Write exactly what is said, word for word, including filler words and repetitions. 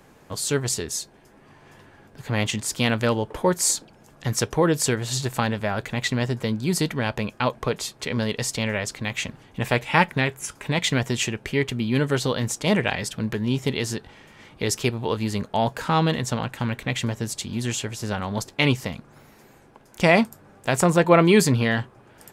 services. The command should scan available ports and supported services to find a valid connection method, then use it, wrapping output to emulate a standardized connection. In effect, HackNet's connection method should appear to be universal and standardized, when beneath it is it is capable of using all common and some uncommon connection methods to user services on almost anything. Okay, that sounds like what I'm using here.